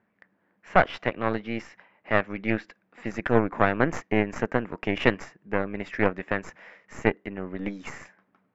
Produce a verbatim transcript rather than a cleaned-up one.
Such technologies have reduced physical requirements in certain vocations, the Ministry of Defense said in a release.